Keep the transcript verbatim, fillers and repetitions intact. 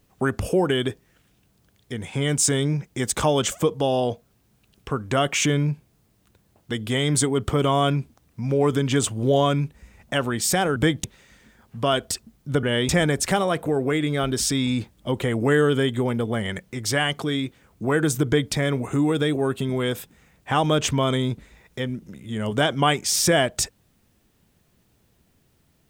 reported enhancing its college football production, the games it would put on, more than just one every Saturday. But the Big Ten, it's kind of like we're waiting on to see, okay, where are they going to land? Exactly, where does the Big Ten, who are they working with, how much money? And, you know, that might set